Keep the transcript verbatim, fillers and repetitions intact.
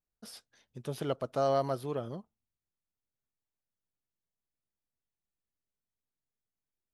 entonces la patada va más dura, ¿no?